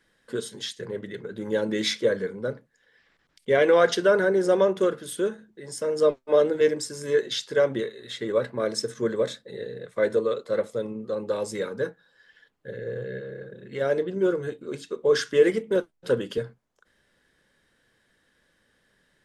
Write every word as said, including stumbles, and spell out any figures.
Bakıyorsun işte ne bileyim dünyanın değişik yerlerinden. Yani o açıdan hani zaman törpüsü, insan zamanını verimsizleştiren bir şey var. Maalesef rolü var. E, faydalı taraflarından daha ziyade. E, Yani bilmiyorum, hiç hoş bir yere gitmiyor tabii ki.